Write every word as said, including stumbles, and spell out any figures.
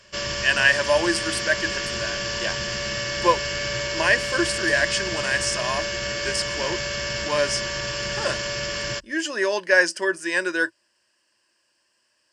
And I have always respected him for that. Yeah. But my first reaction when I saw this quote was, huh, usually old guys towards the end of their